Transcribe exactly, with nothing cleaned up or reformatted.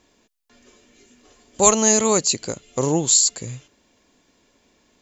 порноэротика русская